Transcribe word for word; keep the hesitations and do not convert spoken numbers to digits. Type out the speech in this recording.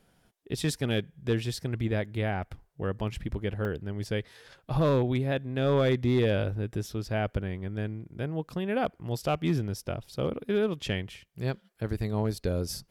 it's just going to, there's just going to be that gap where a bunch of people get hurt. And then we say, oh, we had no idea that this was happening. And then, then we'll clean it up and we'll stop using this stuff. So it'll, it'll change. Yep. Everything always does.